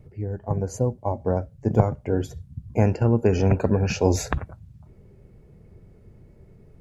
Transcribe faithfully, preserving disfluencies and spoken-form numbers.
He appeared on the soap opera "The Doctors" and television commercials.